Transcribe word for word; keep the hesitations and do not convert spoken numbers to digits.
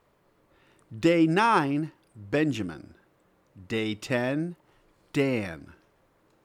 Day nine, Benjamin. Day ten, Dan.